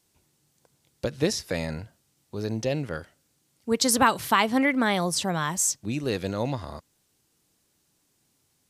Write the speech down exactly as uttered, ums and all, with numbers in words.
But this fan was in Denver, which is about five hundred miles from us. We live in Omaha.